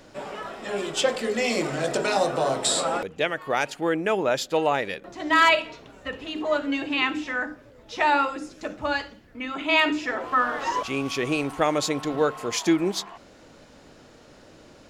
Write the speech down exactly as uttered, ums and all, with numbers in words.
You know, to check your name at the ballot box. But Democrats were no less delighted. Tonight, the people of New Hampshire chose to put New Hampshire first. Jeanne Shaheen promising to work for students